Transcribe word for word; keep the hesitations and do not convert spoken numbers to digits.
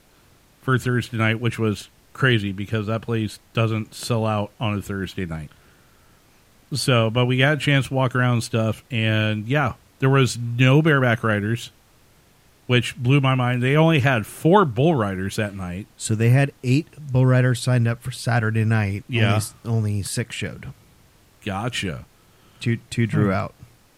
for Thursday night, which was crazy because that place doesn't sell out on a Thursday night. So, but we got a chance to walk around and stuff, and yeah, there was no bareback riders, which blew my mind. They only had four bull riders that night. So they had eight bull riders signed up for Saturday night. Yeah. Only, only six showed. Gotcha. Two, two drew hmm. out.